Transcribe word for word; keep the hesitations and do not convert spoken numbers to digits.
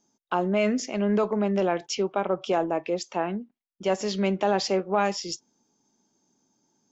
Almenys en un document de l'arxiu parroquial d'aquest any ja s'esmenta la seua existència.